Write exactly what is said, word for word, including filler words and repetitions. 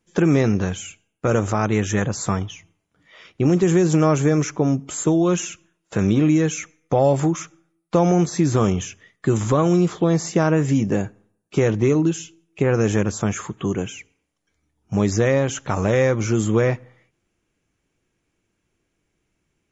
tremendas para várias gerações. E muitas vezes nós vemos como pessoas, famílias, povos, tomam decisões que vão influenciar a vida, quer deles, quer das gerações futuras. Moisés, Caleb, Josué